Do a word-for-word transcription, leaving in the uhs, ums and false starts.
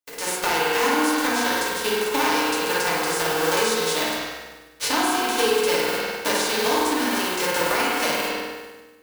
Despite Adam's pressure to keep quiet to protect his own relationship, Chelsea caved in, but she ultimately did the right thing.